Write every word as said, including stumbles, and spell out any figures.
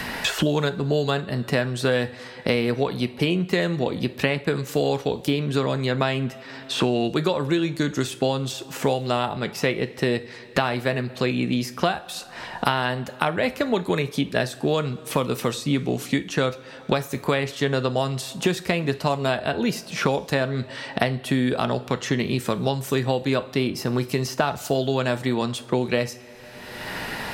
flowing at the moment in terms of uh, what you painting, what you prepping for, what games are on your mind. So we got a really good response from that. I'm excited to dive in and play these clips, and I reckon we're going to keep this going for the foreseeable future with the question of the month. Just kind of turn it, at least short term, into an opportunity for monthly hobby updates, and we can start following everyone's progress.